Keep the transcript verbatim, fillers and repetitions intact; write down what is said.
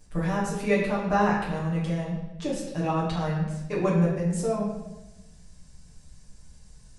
Perhaps if he had come back now and again, just at odd times, it wouldn't have been so.